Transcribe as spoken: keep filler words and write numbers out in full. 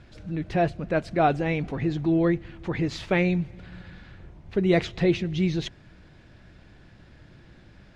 The New Testament, that's God's aim for His glory, for His fame, for the exaltation of Jesus.